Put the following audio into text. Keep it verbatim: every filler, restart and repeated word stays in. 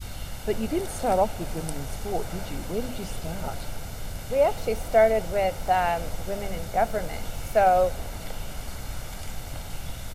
But you didn't start off with women in sport, did you? Where did you start? We actually started with um, women in government. So